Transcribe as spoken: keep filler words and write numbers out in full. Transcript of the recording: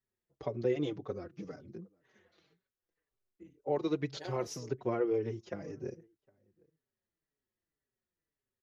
Panda'ya niye bu kadar güvendin? Orada da bir tutarsızlık var böyle hikayede.